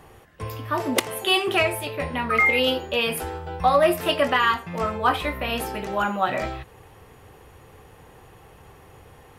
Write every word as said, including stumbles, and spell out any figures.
Skincare secret number three is always take a bath or wash your face with warm water.